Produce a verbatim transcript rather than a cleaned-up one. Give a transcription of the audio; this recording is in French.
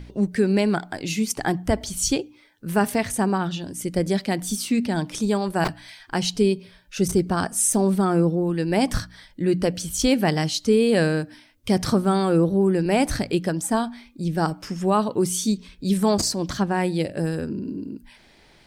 ou que même juste un tapissier va faire sa marge. C'est-à-dire qu'un tissu qu'un client va acheter, je sais pas, cent vingt euros le mètre, le tapissier va l'acheter euh, quatre-vingts euros le mètre, et comme ça, il va pouvoir aussi, il vend son travail euh,